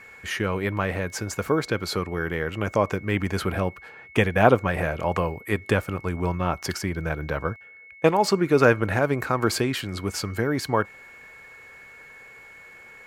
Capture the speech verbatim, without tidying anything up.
show in my head since the first episode where it aired, and I thought that maybe this would help get it out of my head, although it definitely will not succeed in that endeavor. And also because I've been having conversations with some very smart